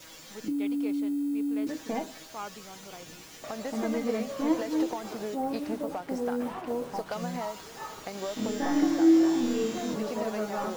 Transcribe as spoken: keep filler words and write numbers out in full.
With dedication, we pledge to reach far beyond horizons. On this coming day, we pledge to contribute equally for Pakistan. So come ahead and work for Pakistan. Wishing you a very happy